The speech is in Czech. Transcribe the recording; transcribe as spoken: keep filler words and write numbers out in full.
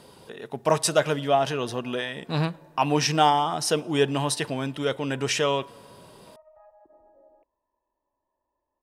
jako proč se takhle vývojáři rozhodli mm-hmm. a možná jsem u jednoho z těch momentů jako nedošel